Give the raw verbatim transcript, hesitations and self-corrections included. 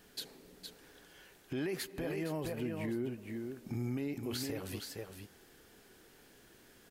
L'expérience de Dieu met au service.